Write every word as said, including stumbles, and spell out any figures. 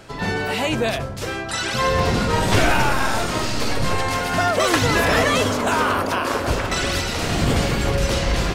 Hey there! Who's next?